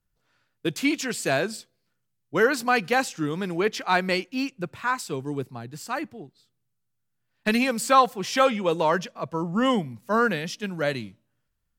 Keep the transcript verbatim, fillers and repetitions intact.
The teacher says, "Where is my guest room in which I may eat the Passover with my disciples?" And he himself will show you a large upper room, furnished and ready.